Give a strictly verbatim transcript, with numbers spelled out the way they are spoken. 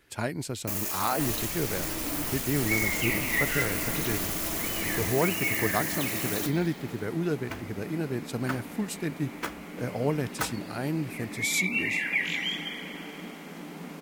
tegne sig som en arie. Det kan jo være, det, det er jo noget, man synger. Så kan, så kan det gå hurtigt, det kan gå langsomt, det kan være inderligt, det kan være udadvendt, det kan være indadvendt. Så man er fuldstændig overladt til sin egen fantasi.